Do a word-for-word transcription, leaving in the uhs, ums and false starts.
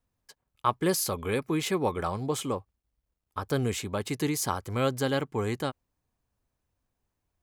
आपले सगळे पयशे व्हगडावन बसलो. आतां नशिबाची तरी साथ मेळत जाल्यार पळयता.